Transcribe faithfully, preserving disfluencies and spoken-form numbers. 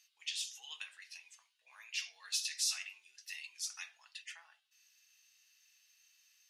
which is full of everything from boring chores to exciting new things I want to try.